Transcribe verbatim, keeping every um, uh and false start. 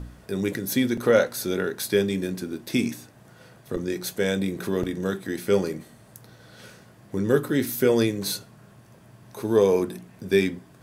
And we can see the cracks that are extending into the teeth from the expanding corroding mercury filling. When mercury fillings corrode, they